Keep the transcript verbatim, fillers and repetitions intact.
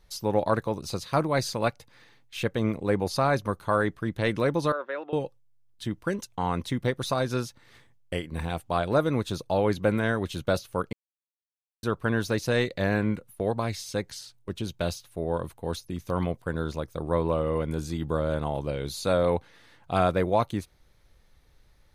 this little article that says, how do I select shipping label size? Mercari prepaid labels are available to print on two paper sizes, eight and a half by eleven, which has always been there, which is best for laser printers, they say, and four by six, which is best for, of course, the thermal printers like the Rollo and the Zebra and all those. So uh, they walk you